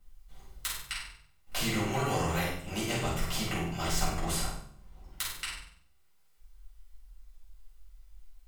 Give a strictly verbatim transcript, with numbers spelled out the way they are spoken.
Kido moluorore ni e bath kido mar sambusa.